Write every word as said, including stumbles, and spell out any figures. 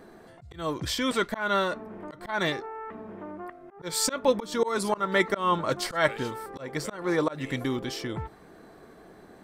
You know, shoes are kind of, kind of, they're simple, but you always want to make them attractive. Like, it's not really a lot you can do with the shoe.